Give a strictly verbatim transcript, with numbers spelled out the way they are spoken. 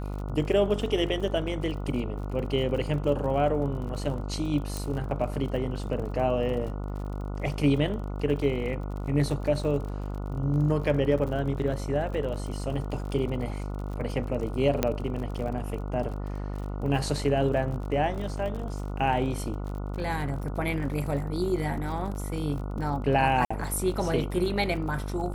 Yo creo mucho que depende también del crimen, porque por ejemplo robar un, no sé, un chips, unas papas fritas ahí en el supermercado es, es crimen. Creo que en esos casos no cambiaría por nada mi privacidad, pero si son estos crímenes, por ejemplo, de guerra o crímenes que van a afectar una sociedad durante años, años, ahí sí. Claro, que ponen en riesgo la vida, ¿no? Sí, no. Claro. Así como sí. El crimen en mayúsculas